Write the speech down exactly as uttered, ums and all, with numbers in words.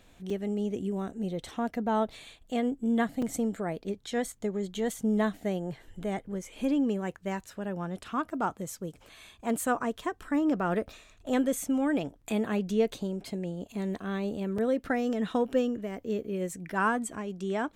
given me that you want me to talk about, and nothing seemed right. It just, there was just nothing that was hitting me like that's what I want to talk about this week. And so I kept praying about it, and this morning an idea came to me, and I am really praying and hoping that it is God's idea